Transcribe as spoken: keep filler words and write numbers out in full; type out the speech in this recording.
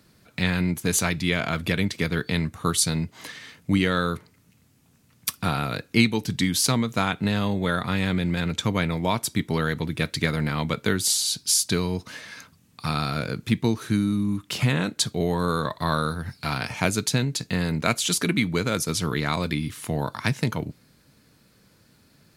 and this idea of getting together in person. We are uh, able to do some of that now where I am in Manitoba. I know lots of people are able to get together now, but there's still uh, people who can't or are uh, hesitant, and that's just going to be with us as a reality for, I think, a